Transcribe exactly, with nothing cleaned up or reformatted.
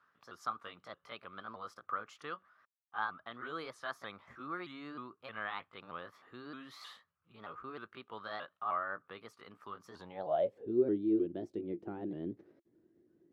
to something to take a minimalist approach to, um, and really assessing who are you interacting with, who's, you know, who are the people that are biggest influences in your life, who are you investing your time in,